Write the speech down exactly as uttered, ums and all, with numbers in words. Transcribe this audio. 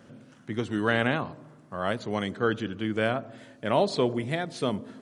because we ran out. All right, so I want to encourage you to do that. And also, we had some